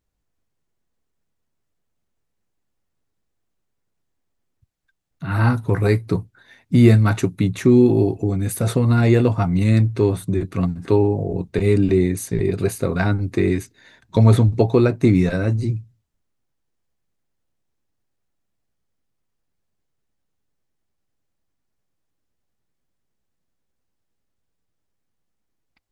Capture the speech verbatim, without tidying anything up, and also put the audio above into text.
Ah, correcto. ¿Y en Machu Picchu o, o en esta zona hay alojamientos, de pronto hoteles, eh, restaurantes? ¿Cómo es un poco la actividad allí?